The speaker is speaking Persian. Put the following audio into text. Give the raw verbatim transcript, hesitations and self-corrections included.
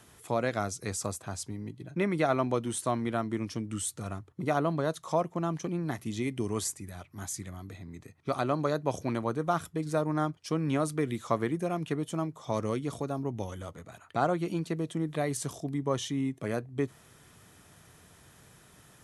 فارغ از احساس تصمیم میگیرن. نمیگه الان با دوستان میرم بیرون چون دوست دارم، میگه الان باید کار کنم چون این نتیجه درستی در مسیر من بهم میده، یا الان باید با خانواده وقت بگذرونم چون نیاز به ریکاوری دارم که بتونم کارایی خودم رو بالا ببرم. برای اینکه بتونید رئیس خوبی باشید باید به